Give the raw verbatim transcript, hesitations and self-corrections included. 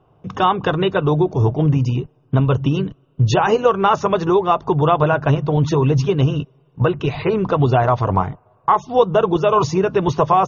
काम करने का लोगों को हुक्म दीजिए। नंबर तीन, जाहिल और ना समझ लोग आपको बुरा भला कहें तो उनसे उलझिए नहीं, बल्कि हिल्म का मुजाहरा फरमाएं। अफ़्व, दरगुजर और सीरत मुस्तफ़ा